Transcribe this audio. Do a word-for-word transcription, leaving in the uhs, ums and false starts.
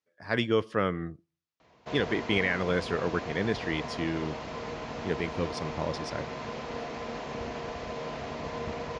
how do you go from, you know, be being an analyst or or working in industry to, you know, being focused on the policy side?